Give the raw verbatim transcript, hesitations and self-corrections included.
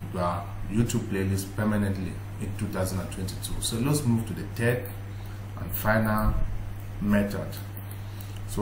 your YouTube playlist permanently in two thousand twenty-two. So let's move to the third and final method.